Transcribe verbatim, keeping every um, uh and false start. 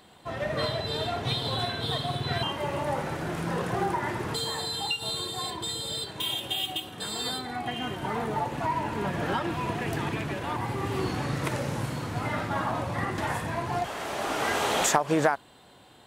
Sau khi giặt